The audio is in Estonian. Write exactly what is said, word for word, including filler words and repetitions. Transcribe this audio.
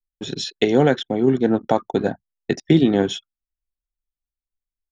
ei oleks ma julgenud pakkuda, et Vilnius